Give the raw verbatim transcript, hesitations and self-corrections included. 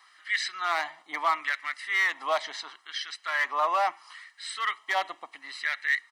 Написано Евангелие от Матфея, двадцать шестая глава, с сорок пятого по пятидесятый